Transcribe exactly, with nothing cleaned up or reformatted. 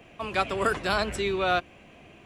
Got the work done to uh